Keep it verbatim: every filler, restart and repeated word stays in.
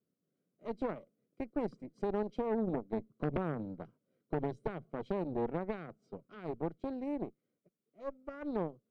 E cioè che questi, se non c'è uno che comanda come sta facendo il ragazzo ai porcellini, e vanno